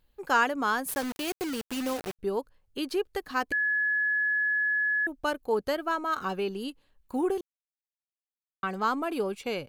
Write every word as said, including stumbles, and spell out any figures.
કાળમાં સંકેતલિપિનો ઉપયોગ ઇજિપ્ત ખાતે ઉપર કોતરવામાં આવેલી ગૂઢ જાણવા મળ્યો છે.